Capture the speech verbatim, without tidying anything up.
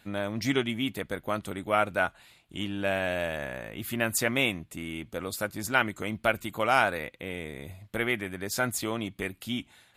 un, un giro di vite per quanto riguarda il, eh, i finanziamenti per lo Stato islamico e in particolare eh, prevede delle sanzioni per chi